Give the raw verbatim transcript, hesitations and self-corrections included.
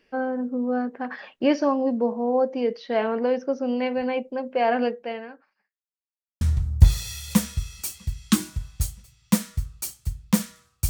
और हुआ था, ये सॉन्ग भी बहुत ही अच्छा है, मतलब इसको सुनने पे ना इतना प्यारा लगता है ना।